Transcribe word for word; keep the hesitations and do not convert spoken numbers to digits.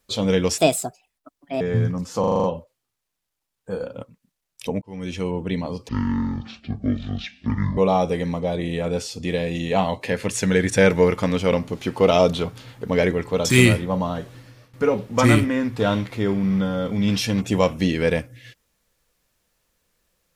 ci andrei lo stesso. Eh, non so, eh, comunque come dicevo prima, tutte queste cose spericolate che magari adesso direi, ah ok, forse me le riservo per quando c'avrò un po' più coraggio, e magari quel coraggio sì. non arriva mai. Però banalmente sì. anche un, un incentivo a vivere.